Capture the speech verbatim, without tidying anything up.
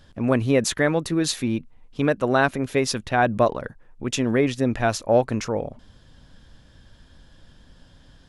And when he had scrambled to his feet, he met the laughing face of Tad Butler, which enraged him past all control.